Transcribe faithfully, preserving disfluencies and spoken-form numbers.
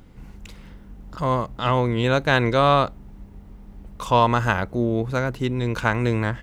เขาเอาอย่างนี้แล้วกันก็คอมาหากูสักอาทิตย์หนึ่งครั้งหนึ่งนะ